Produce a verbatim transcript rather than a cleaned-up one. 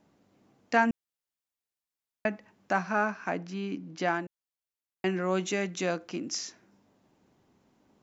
Tan Taha Haji Jan and Roger Jenkins.